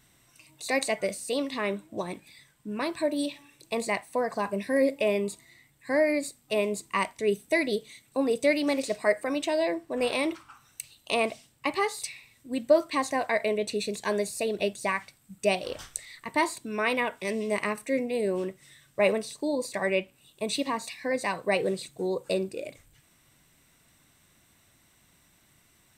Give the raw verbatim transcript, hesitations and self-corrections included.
starts at the same time, one. My party ends at four o'clock and her ends, hers ends at three thirty, only thirty minutes apart from each other when they end. And I passed, we both passed out our invitations on the same exact day. I passed mine out in the afternoon, right when school started, and she passed hers out right when school ended.